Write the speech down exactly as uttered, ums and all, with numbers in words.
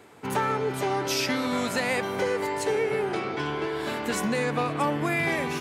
Time to choose at fifteen. There's never a wish